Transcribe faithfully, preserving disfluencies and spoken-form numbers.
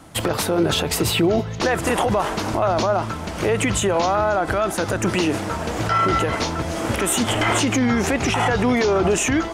Personne à chaque session. Lève, t'es trop bas. Voilà, voilà. Et tu tires, voilà, comme ça, t'as tout pigé. Nickel. Parce que si, si tu fais toucher ta douille euh, dessus,